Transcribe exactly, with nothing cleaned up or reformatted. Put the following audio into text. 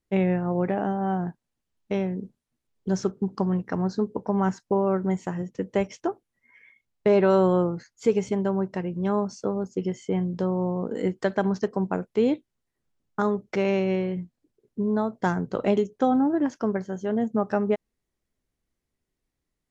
Eh, ahora eh, nos su- comunicamos un poco más por mensajes de texto, pero sigue siendo muy cariñoso, sigue siendo, eh, tratamos de compartir, aunque no tanto. El tono de las conversaciones no cambia.